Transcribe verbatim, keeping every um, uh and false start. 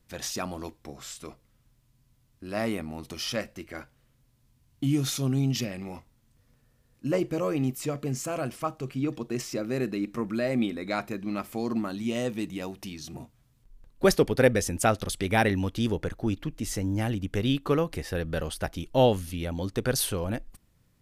versiamo l'opposto. Lei è molto scettica. Io sono ingenuo. Lei però iniziò a pensare al fatto che io potessi avere dei problemi legati ad una forma lieve di autismo. Questo potrebbe senz'altro spiegare il motivo per cui tutti i segnali di pericolo, che sarebbero stati ovvi a molte persone,